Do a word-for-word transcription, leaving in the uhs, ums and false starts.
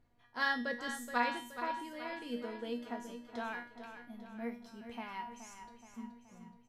Um, but despite um, but its popularity, the lake has a dark and murky past.